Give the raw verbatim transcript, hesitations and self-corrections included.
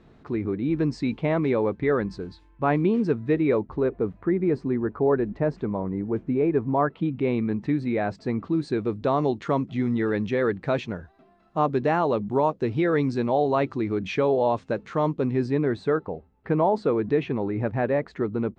Would even see cameo appearances by means of video clip of previously recorded testimony with the aid of marquee game enthusiasts inclusive of Donald Trump Junior and Jared Kushner. Abdallah brought the hearings in all likelihood show off that Trump and his inner circle can also additionally have had extra than a